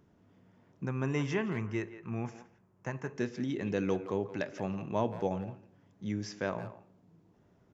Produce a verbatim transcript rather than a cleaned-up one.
The Malaysian ringgit moved tentatively in the local platform while bond yields fell.